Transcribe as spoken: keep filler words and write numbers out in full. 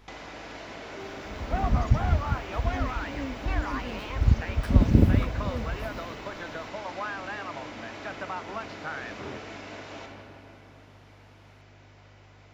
Wilbur, where are you? Where are you? Here I am. Stay close, stay close, will you? Those bushes are full of wild animals, and it's just about lunchtime.